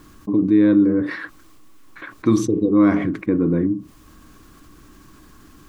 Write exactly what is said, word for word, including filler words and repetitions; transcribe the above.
دي اللي تبسط الواحد كده دايما.